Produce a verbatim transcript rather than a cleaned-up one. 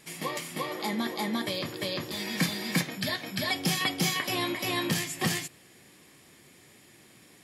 Emma, Emma, baby.